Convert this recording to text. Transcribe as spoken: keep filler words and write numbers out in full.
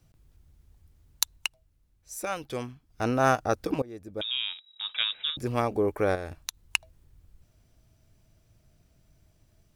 Santom ana atomo yediba di ho agorokra